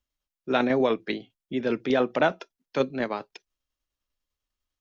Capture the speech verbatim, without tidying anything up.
La neu al pi, i del pi al prat, tot nevat.